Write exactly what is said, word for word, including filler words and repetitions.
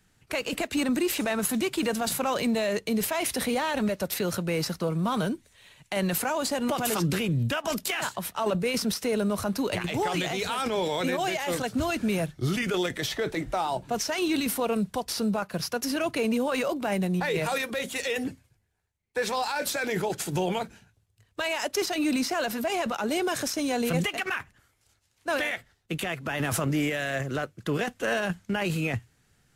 Kijk, ik heb hier een briefje bij me. Verdikkie, dat was vooral in de, in de vijftiger jaren werd dat veel gebezigd door mannen. En de vrouwen zijn er nog wel eens... van drie dubbeltjes! Ja, of alle bezemstelen nog aan toe. En ja, die ik kan dit niet aanhoren hoor. Die hoor je eigenlijk nooit meer. Liederlijke schuttingtaal. Wat zijn jullie voor een potsenbakkers? Dat is er ook een, die hoor je ook bijna niet hey, meer. Hé, hou je een beetje in. Het is wel uitzending, godverdomme. Maar ja, het is aan jullie zelf. Wij hebben alleen maar gesignaleerd... Verdikke maar! Nou, ja. Ik krijg bijna van die uh, Tourette-neigingen. Uh,